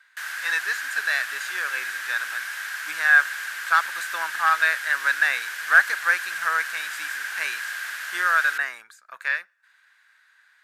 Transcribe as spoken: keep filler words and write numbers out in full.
In addition to that, this year, ladies and gentlemen, we have Tropical Storm Paulette and Renee, record-breaking hurricane season pace. Here are the names, okay?